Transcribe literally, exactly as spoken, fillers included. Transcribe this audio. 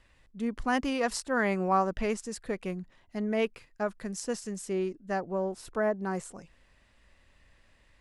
Do plenty of stirring while the paste is cooking and make of consistency that will spread nicely.